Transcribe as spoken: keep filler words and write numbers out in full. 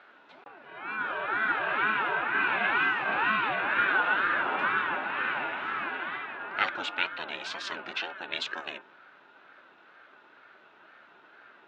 Al cospetto dei sessantacinque vescovi.